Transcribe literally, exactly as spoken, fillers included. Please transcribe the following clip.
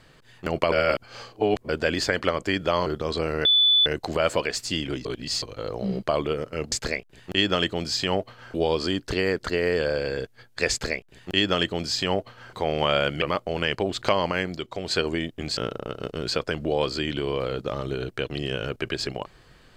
Mais on parle euh, d'aller s'implanter dans, dans un, un couvert forestier. Là, ici. Euh, on parle d'un restreint. Et dans les conditions boisées très, très euh, restreintes. Et dans les conditions qu'on euh, on impose quand même de conserver une, un, un certain boisé là, dans le permis euh, P P C M O A.